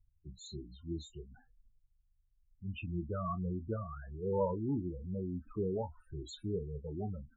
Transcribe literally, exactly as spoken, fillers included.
who sees wisdom. When she may die, may die, or our ruler may throw off his fear of a woman.